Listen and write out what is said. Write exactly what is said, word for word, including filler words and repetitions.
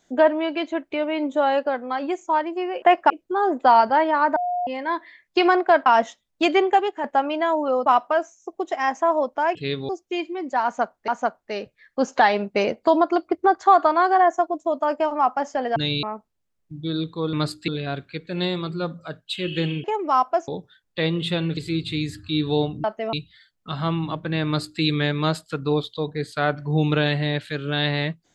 गर्मियों की छुट्टियों में एंजॉय करना, ये सारी चीजें इतना ज्यादा याद आती है ना कि मन करता काश ये दिन कभी खत्म ही ना हुए हो, वापस कुछ ऐसा होता है कि थे वो। उस चीज में जा सकते जा सकते उस टाइम पे, तो मतलब कितना अच्छा होता ना अगर ऐसा कुछ होता कि हम वापस चले नहीं, जाते। बिल्कुल मस्ती यार, कितने मतलब अच्छे दिन। कि हम वापस हो, टेंशन किसी चीज की वो जाते वहाँ। नहीं। हम अपने मस्ती में मस्त दोस्तों के साथ घूम रहे हैं, फिर रहे हैं।